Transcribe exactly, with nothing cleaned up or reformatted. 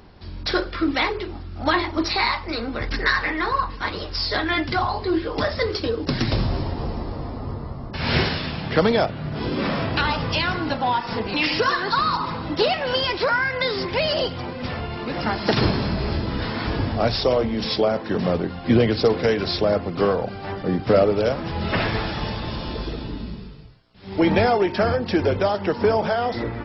to prevent what, what's happening, but it's not enough. I need an adult who should listen to. Coming up. I am the boss of you. Shut up! Give me a turn to speak! You trust me. I saw you slap your mother. You think it's okay to slap a girl? Are you proud of that? We now return to the Doctor Phil house.